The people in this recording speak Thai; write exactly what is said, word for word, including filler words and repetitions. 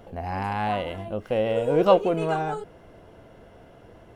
ได้โอเคขอบคุณมาก